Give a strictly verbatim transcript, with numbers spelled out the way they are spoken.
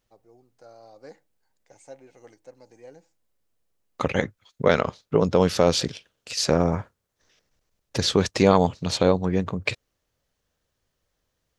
La pregunta B, cazar y recolectar materiales. Correcto. Bueno, pregunta muy fácil. Quizá te subestimamos, no sabemos muy bien con qué.